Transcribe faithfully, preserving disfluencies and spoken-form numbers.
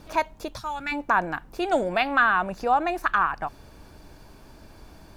แค่ที่ท่อแม่งตันอะที่หนูแม่งมามึงคิดว่าแม่งสะอาดหรอ